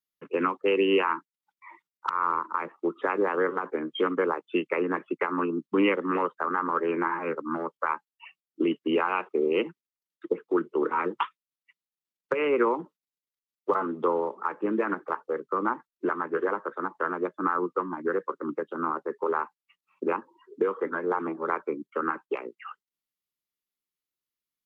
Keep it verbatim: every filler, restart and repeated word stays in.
que no quería a, a escuchar y a ver la atención de la chica. Y una chica muy, muy hermosa, una morena hermosa, lisiada se ve, escultural. Pero cuando atiende a nuestras personas, la mayoría de las personas que van allá son adultos mayores, porque muchachos no hace cola, ¿ya? Veo que no es la mejor atención hacia ellos.